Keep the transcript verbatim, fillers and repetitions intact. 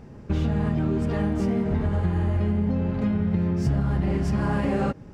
Shadows dancing light, sun is high up.